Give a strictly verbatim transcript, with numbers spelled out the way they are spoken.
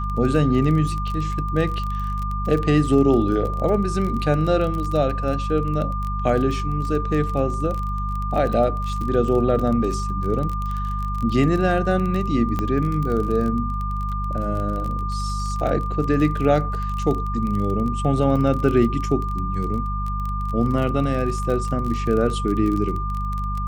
O yüzden yeni müzik keşfetmek epey zor oluyor. Ama bizim kendi aramızda arkadaşlarımla paylaşımımız epey fazla. Hala işte biraz oralardan besleniyorum. Yenilerden ne diyebilirim? Böyle e, psychedelic rock çok dinliyorum. Son zamanlarda reggae çok dinliyorum. Onlardan eğer istersen bir şeyler söyleyebilirim.